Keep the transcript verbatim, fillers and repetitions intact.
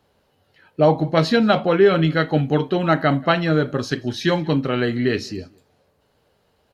La ocupación napoleónica comportó una campaña de persecución contra la Iglesia.